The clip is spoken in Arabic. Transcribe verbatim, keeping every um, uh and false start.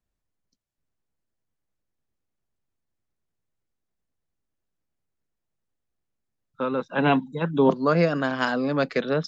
خلاص، انا بجد والله انا هعلمك الرسم.